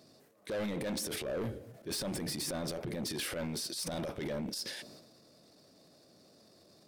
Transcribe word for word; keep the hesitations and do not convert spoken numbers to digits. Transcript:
going against the flow. There's some things he stands up against, his friends stand up against.